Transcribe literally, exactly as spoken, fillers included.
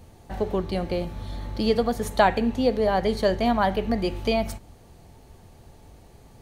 आपको कुर्तियों के। तो ये तो बस स्टार्टिंग थी, अभी आधे ही चलते हैं मार्केट में, देखते हैं